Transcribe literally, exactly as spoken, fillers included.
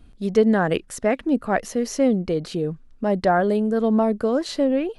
You did not expect me quite so soon, did you, my darling little Margot, chérie?